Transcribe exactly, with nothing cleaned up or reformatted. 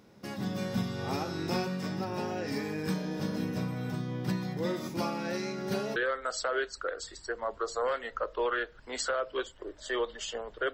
I'm not denying we're flying. Реально советская система образования, которая не соответствует сегодняшнему требованию.